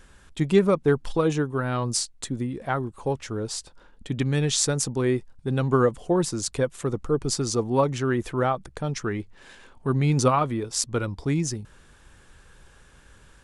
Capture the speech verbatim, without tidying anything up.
to give up their pleasure grounds to the agriculturist, to diminish sensibly the number of horses kept for the purposes of luxury throughout the country, were means obvious but unpleasing.